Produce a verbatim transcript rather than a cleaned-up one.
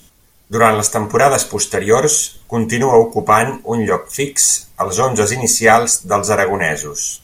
Durant les temporades posteriors continua ocupant un lloc fix als onzes inicials dels aragonesos.